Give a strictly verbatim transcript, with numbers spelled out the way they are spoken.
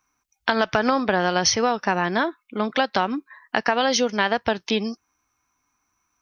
En la penombra de la seua cabana, l'oncle Tom acaba la jornada partint